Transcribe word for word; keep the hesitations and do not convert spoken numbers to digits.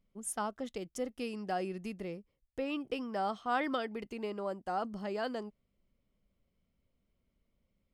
ಸಾಕಷ್ಟ್ ಎಚ್ಚರ್ಕೆಯಿಂದ ಇರ್ದಿದ್ರೆ ಪೇಂಟಿಂಗ್‌ನ ಹಾಳ್ ಮಾಡ್ಬಿಡ್ತೀನೇನೋ ಅಂತ ಭಯ ನಂಗೆ.